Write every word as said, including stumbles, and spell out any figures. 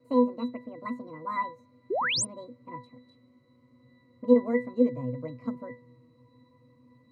saves and desperate for your blessing in our lives, our community, and our church. We need a word from you today to bring comfort